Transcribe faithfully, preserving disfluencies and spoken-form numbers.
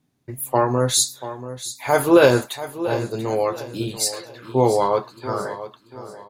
Farmers have lived on the north east throughout time.